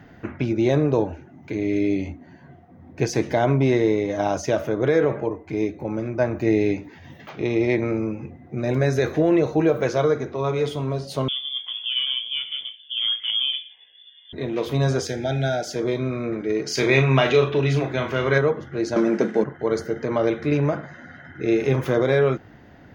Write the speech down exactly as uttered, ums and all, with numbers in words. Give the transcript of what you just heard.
pidiendo que, que se cambie hacia febrero, porque comentan que en, en el mes de junio, julio, a pesar de que todavía es un mes, son en los fines de semana se ven eh, se ven mayor turismo que en febrero, pues precisamente por, por este tema del clima. Eh, en febrero